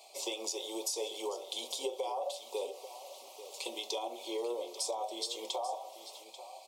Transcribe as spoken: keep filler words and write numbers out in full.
things that you would say you are geeky about that can be done here in Southeast Utah?